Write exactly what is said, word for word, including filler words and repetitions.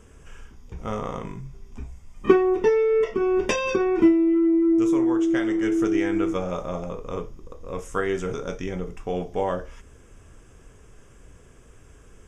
Um, this one works kind of good for the end of a, a, a, a phrase or at the end of a twelve bar.